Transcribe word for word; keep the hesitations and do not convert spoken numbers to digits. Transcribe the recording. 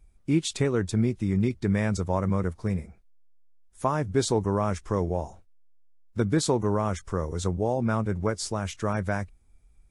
each tailored to meet the unique demands of automotive cleaning. five Bissell Garage Pro Wall. The Bissell Garage Pro is a wall-mounted wet-slash-dry vac